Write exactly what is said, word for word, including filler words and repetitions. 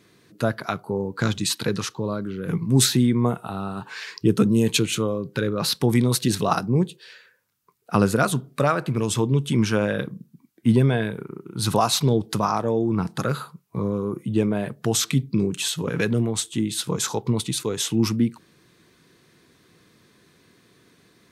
tak ako každý stredoškolák, že musím a je to niečo, čo treba z povinnosti zvládnuť. Ale zrazu práve tým rozhodnutím, že ideme s vlastnou tvárou na trh, ideme poskytnúť svoje vedomosti, svoje schopnosti, svoje služby